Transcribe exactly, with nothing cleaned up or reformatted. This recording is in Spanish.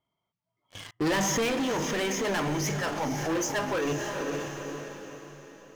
La serie ofrece la música compuesta por el